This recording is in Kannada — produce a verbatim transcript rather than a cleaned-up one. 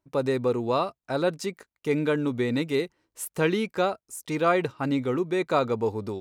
ಪದೇ ಬರುವ ಅಲರ್ಜಿಕ್ ಕೆಂಗಣ್ಣು ಬೇನೆಗೆ ಸ್ಥಳೀಕ ಸ್ಟೀರಾಯ್ಡ್ ಹನಿಗಳು ಬೇಕಾಗಬಹುದು.